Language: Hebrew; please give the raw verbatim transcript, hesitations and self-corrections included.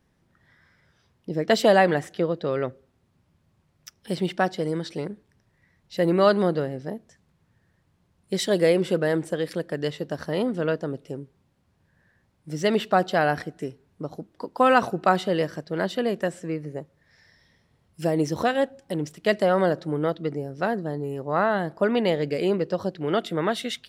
והייתה שאלה אם להזכיר אותו או לא. יש משפט של אמא שלי, שאני מאוד מאוד אוהבת. יש רגעים שבהם צריך לקדש את החיים ולא את המתים. וזה משפט שהלך איתי. כל החופה שלי, החתונה שלי הייתה סביב זה. ואני זוכרת, אני מסתכלת היום על התמונות בדיעבד, ואני רואה כל מיני רגעים בתוך התמונות, שממש יש